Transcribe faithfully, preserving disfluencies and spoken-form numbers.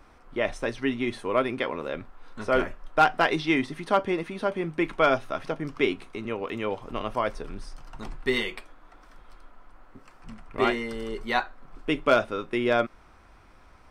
Yes, that's really useful. I didn't get one of them. Okay. So that that is used. If you type in if you type in Big Bertha, if you type in big in your in your not enough items. Big. Right. Big, yeah. Big Bertha. The um.